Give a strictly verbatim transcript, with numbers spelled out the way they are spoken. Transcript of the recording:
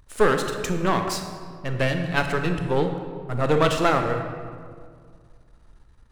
First two knocks, and then, after an interval, another much louder.